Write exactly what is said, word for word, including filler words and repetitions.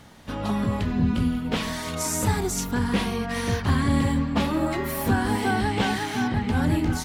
Only satisfied.